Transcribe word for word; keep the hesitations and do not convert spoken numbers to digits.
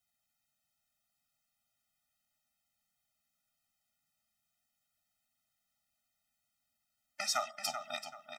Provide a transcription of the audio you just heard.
Esatto, esatto.